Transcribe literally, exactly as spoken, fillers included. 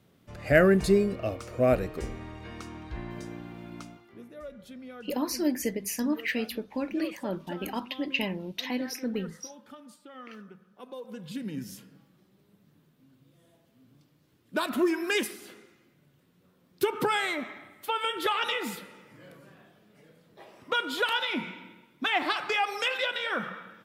Parenting a Prodigal. He also exhibits some of traits reportedly held by the Optimate General Titus Labienus. So concerned about the Jimmies that we miss to pray for the Johnnies. But Johnny may have be a millionaire,